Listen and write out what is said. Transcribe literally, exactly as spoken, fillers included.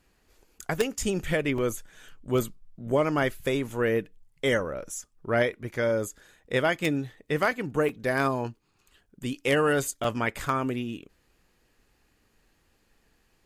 I think Team Petty was was one of my favorite eras, right? Because if I can if I can break down the eras of my comedy